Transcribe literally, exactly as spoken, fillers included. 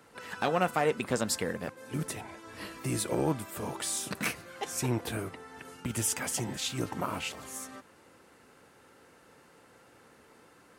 I want to fight it because I'm scared of it. Luton, these old folks seem to be discussing the Shield Marshals.